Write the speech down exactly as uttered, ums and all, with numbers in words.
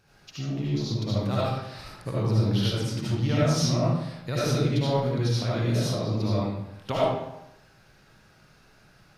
Studios unterm Dach bei unserem geschätzten Tobias. Ne? Erster Talk mit zwei E S, also unserem Doc